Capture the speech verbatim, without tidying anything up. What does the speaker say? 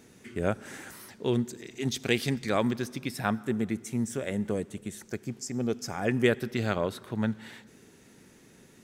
Ja? Und entsprechend glauben wir, dass die gesamte Medizin so eindeutig ist. Da gibt es immer nur Zahlenwerte, die herauskommen.